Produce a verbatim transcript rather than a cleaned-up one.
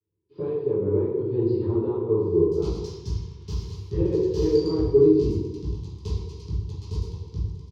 Vijf jaar bij wijkpreventie, gaan we daar over doorpraten. Gerrit, Gerrit de Waard, politie.